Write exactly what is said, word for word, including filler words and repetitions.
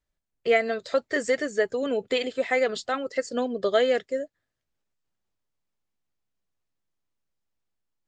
يعني لما بتحط زيت الزيتون وبتقلي فيه حاجة مش طعمه تحس ان هو متغير كده؟